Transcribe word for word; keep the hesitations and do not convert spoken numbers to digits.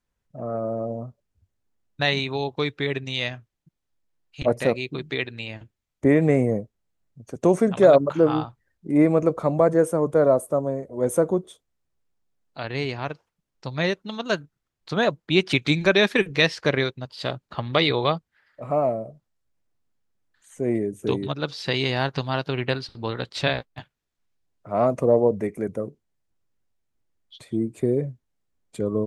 आ, नहीं, वो कोई पेड़ नहीं है। हिंट अच्छा, है कि कोई पेड़ नहीं है। पेड़ नहीं है। अच्छा, तो फिर हाँ, क्या मतलब मतलब? हाँ। ये मतलब खंबा जैसा होता है रास्ता में, वैसा कुछ? अरे यार, तुम्हें इतना मतलब, तुम्हें ये चीटिंग कर रहे हो फिर गेस कर रहे हो इतना अच्छा, खंबा ही होगा। हाँ, सही है, तो सही है। मतलब सही है यार, तुम्हारा तो रिडल्स बहुत अच्छा है। हाँ, थोड़ा बहुत देख लेता हूँ। ठीक है, चलो।